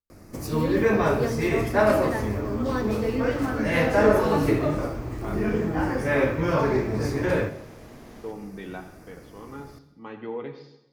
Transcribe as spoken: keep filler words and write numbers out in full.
올리면 만듯이 따라서 네, 따라서 네, donde las personas mayores